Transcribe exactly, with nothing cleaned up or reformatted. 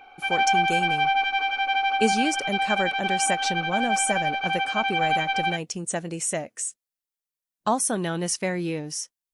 fourteen gaming is used and covered under Section one oh seven of the Copyright Act of nineteen seventy-six, also known as fair use.